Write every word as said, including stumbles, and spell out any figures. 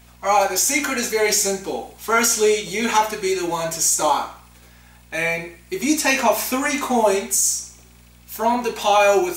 Alright, the secret is very simple. Firstly, you have to be the one to start. And if you take off three coins from the pile with